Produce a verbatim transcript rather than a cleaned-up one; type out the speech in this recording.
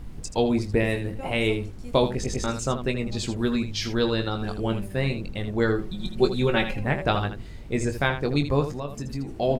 It's always been, hey, focus on something and just really drill in on that one thing. And where y- what you and I connect on is the fact that we both love to do all